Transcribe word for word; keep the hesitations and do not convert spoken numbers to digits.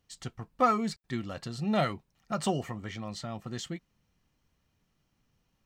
to propose, do let us know. That's all from Vision on Sound for this week.